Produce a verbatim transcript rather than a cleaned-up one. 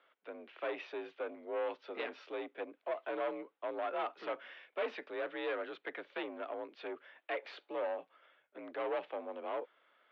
then faces, then water, then yeah. sleeping, and on, on like that. So basically every year I just pick a theme that I want to explore and go off on one about.